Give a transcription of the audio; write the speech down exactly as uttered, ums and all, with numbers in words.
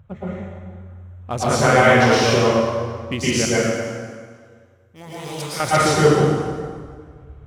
А згадаємо, що після царського